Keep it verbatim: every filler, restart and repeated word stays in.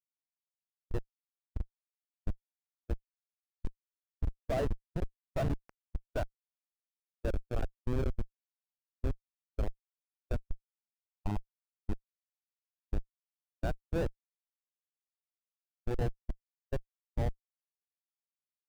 That's it.